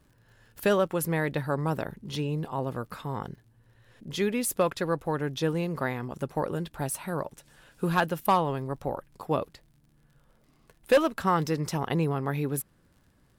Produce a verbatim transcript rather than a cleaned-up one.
Philip was married to her mother, Jean Oliver Kahn. Judy spoke to reporter Jillian Graham of the Portland Press-Herald, who had the following report, quote, Philip Kahn didn't tell anyone where he was